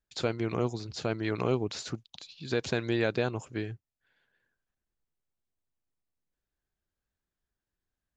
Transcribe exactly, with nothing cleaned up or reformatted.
Zwei Millionen Euro sind zwei Millionen Euro. Das tut selbst ein Milliardär noch weh.